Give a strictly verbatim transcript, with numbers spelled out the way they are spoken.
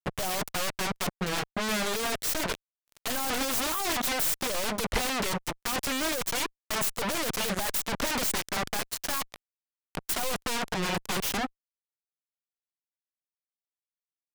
Bell Telephone Company near New York City, and on whose knowledge and skill depended the continuity and stability of that stupendously complex traffic, telephone communication,